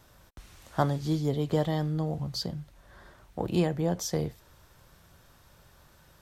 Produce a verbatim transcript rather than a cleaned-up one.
Han är girigare än någonsin och erbjöd sig